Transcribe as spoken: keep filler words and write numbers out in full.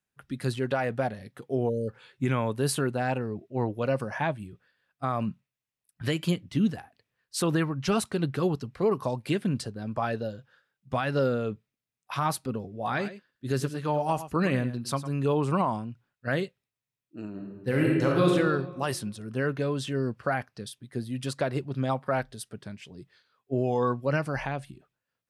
because you're diabetic or, you know, this or that or or whatever have you. Um, they can't do that. So they were just going to go with the protocol given to them by the by the hospital. Why? Why? Because if they go off brand and something goes wrong, right? Mm. There, there goes your license, or there goes your practice because you just got hit with malpractice potentially, or whatever have you.